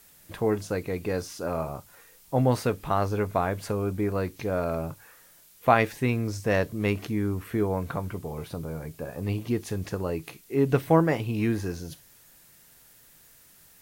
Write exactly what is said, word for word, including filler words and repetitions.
towards like I guess uh, almost a positive vibe. So it would be like uh, five things that make you feel uncomfortable or something like that. And he gets into like it, the format he uses is